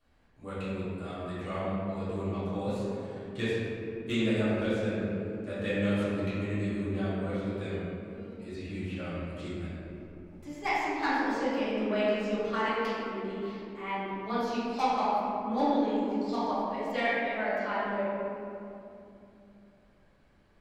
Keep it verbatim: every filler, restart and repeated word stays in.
working with um, the drum or doing my course, just being a young person that they know from the community who now works with them is a huge um, achievement. Does that sometimes also get in the way because you're part of the community and once you clock off, normally you clock off, but is there ever a time where